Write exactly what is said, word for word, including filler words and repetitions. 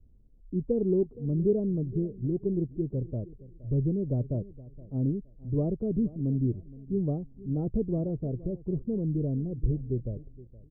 इतर लोक मंदिरांमध्ये लोकनृत्य करतात, भजने गातात आणि द्वारकाधीश मंदिर किंवा नाथद्वारासारख्या कृष्ण मंदिरांना भेट देतात.